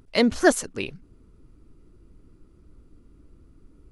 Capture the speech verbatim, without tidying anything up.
implicitly.